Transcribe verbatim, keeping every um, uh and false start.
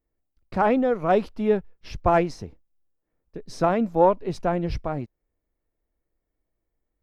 Keiner reicht dir Speise. Sein Wort ist deine Speise.